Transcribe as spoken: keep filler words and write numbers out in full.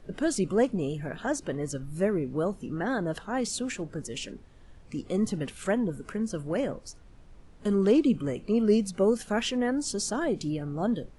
Percy Blakeney, her husband, is a very wealthy man of high social position, the intimate friend of the Prince of Wales, and Lady Blakeney leads both fashion and society in London.